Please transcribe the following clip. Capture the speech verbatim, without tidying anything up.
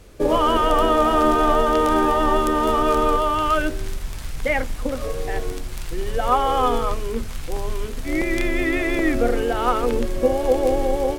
Der kurze, lang und überlang hoch.